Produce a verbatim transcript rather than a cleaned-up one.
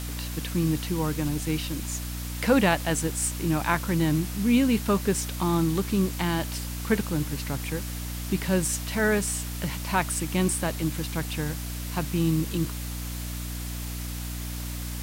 between the two organizations. CODAT, as its you know acronym, really focused on looking at critical infrastructure because terrorist attacks against that infrastructure have been increased.